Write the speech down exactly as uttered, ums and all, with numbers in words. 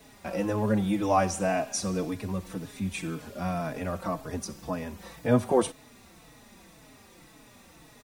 And then we're going to utilize that so that we can look for the future uh, in our comprehensive plan. And of course,